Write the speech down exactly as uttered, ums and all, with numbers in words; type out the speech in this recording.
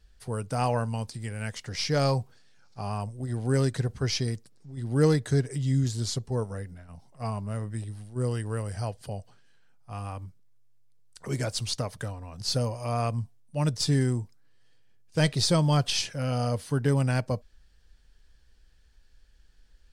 For a dollar a month, you get an extra show. Um, we really could appreciate, we really could use the support right now. Um, that would be really, really helpful. Um, we got some stuff going on. So um, wanted to thank you so much uh, for doing that. But